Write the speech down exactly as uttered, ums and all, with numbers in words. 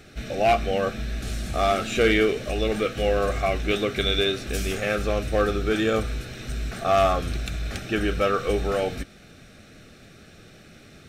a lot more. Uh, show you a little bit more how good looking it is in the hands-on part of the video. Um, give you a better overall view.